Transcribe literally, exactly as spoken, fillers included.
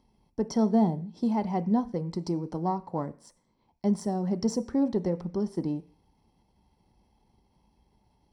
But till then he had had nothing to do with the law courts, and so had disapproved of their publicity.